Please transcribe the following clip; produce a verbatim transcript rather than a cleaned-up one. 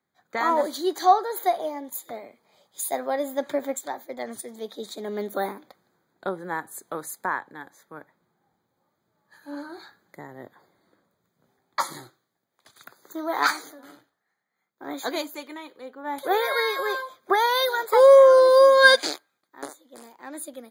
Then oh, he told us the answer. He said, what is the perfect spot for Dennis's vacation in Men's Land? Oh, then that's, oh, spot, not sport. Huh? Got it. See what else? Okay, say goodnight. Wait, go back. Wait, wait, wait. Wait, one second. I want to say goodnight. I want to say goodnight.